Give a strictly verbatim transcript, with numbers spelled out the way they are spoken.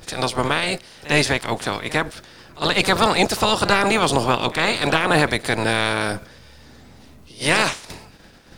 En dat is bij mij deze week ook zo. Ik heb, ik heb wel een interval gedaan, die was nog wel oké. Okay. En daarna heb ik een... Uh, ja...